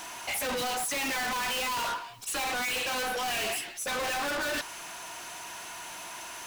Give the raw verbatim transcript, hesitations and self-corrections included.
So we'll extend our body out, separate those legs. So whatever